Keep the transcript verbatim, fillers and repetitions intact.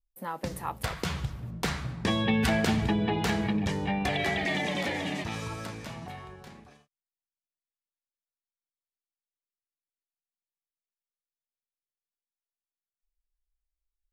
It's now been topped up.